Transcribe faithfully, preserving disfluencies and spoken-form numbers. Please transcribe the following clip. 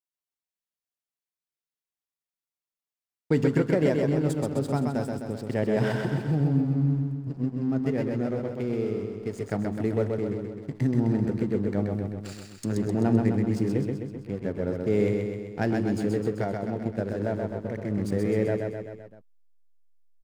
Pues yo creo que haría como los Cuatro Fantásticos, crearía un, un material de una ropa que, que se camufle igual que en el momento que yo me camufle. Así como la mujer invisible, que te acuerdas que al inicio le tocaba como quitarse la ropa para que no se viera.